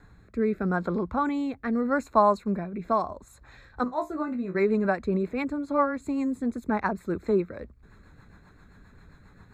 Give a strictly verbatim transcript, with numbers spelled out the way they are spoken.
Three from My Little Pony, and Reverse Falls from Gravity Falls. I'm also going to be raving about Danny Phantom's horror scene since it's my absolute favorite.